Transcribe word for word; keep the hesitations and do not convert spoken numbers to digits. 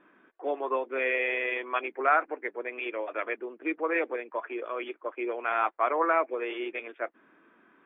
cómodos de manipular porque pueden ir o a través de un trípode o pueden cogido, o ir cogido una farola, o pueden ir en el sartén